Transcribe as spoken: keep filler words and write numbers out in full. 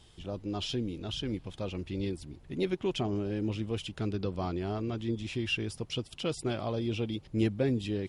Naszymi, naszymi, powtarzam, pieniędzmi. Nie wykluczam możliwości kandydowania. Na dzień dzisiejszy jest to przedwczesne, ale jeżeli nie będzie